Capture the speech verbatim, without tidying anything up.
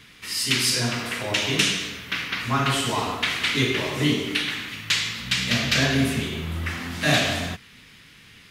six and fourteen minus one equal three. And then if we add